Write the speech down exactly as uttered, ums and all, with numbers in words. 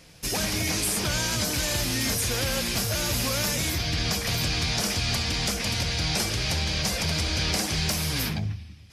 When you smile and then you turn away.